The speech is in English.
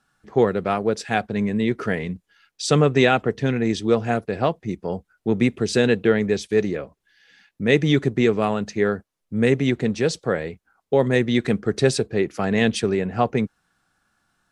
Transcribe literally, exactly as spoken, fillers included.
report about what's happening in the Ukraine. Some of the opportunities we'll have to help people will be presented during this video. Maybe you could be a volunteer, maybe you can just pray, or maybe you can participate financially in helping